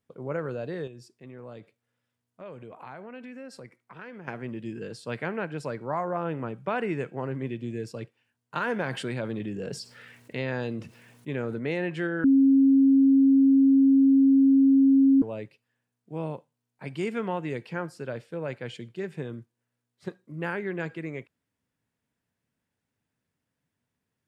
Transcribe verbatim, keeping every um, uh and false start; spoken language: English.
whatever that is, and you're like, oh, do I want to do this? Like, I'm having to do this. Like, I'm not just like rah-rahing my buddy that wanted me to do this. Like, I'm actually having to do this. And, you know, the manager, like, well, I gave him all the accounts that I feel like I should give him. Now you're not getting a